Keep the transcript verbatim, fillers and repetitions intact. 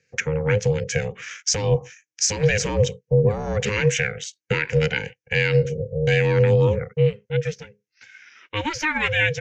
turn a rental into. So some of these homes were timeshares back in the day, and they are no longer. Mm, interesting. Well, let's talk about the